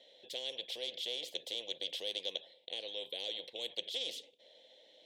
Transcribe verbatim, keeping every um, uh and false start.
time to trade Chase, the team would be trading him at a low value point. But geez,